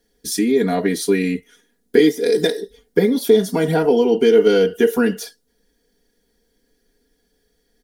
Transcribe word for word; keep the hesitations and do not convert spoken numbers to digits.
see, and obviously, base, Bengals fans might have a little bit of a different